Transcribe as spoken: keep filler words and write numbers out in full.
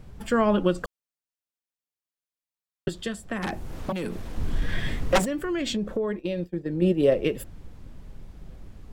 After all, it was, it was just that, new. As information poured in through the media, it